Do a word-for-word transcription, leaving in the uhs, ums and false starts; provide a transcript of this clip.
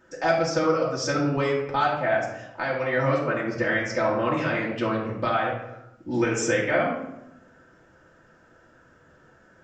episode of the Cinema Wave podcast. I am one of your hosts. My name is Darian Scalamoni. I am joined by Liz Seiko.